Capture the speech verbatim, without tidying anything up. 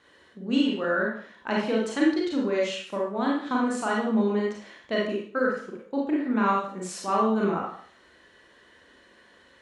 we were, I feel tempted to wish for one homicidal moment that the earth would open her mouth and swallow them up.